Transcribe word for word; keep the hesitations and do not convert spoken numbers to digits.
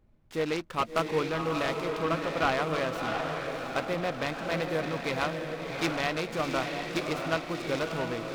ਬੱਚੇ ਲਈ ਖਾਤਾ ਖੋਲ੍ਹਣ ਨੂੰ ਲੈ ਕੇ ਥੋੜ੍ਹਾ ਘਬਰਾਇਆ ਹੋਇਆ ਸੀ ਅਤੇ ਮੈਂ ਬੈਂਕ ਮੈਨੇਜਰ ਨੂੰ ਕਿਹਾ ਕਿ ਮੈਂ ਨਹੀਂ ਚਾਹੁੰਦਾ ਕਿ ਇਸ ਨਾਲ ਕੁੱਝ ਗਲਤ ਹੋਵੇ।